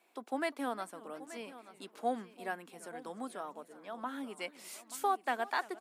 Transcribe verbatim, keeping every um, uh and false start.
또 봄에 태어나서 그런지 이 봄이라는 계절을 너무 좋아하거든요. 막 이제 추웠다가 따뜻